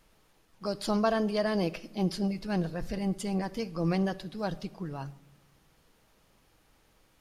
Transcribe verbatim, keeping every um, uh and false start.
Gotzon Barandiaranek entzun dituen erreferentziengatik gomendatu du artikulua.